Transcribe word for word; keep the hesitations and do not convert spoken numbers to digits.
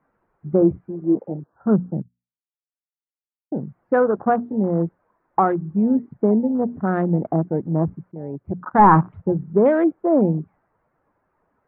they see you in person. So the question is, are you spending the time and effort necessary to craft the very thing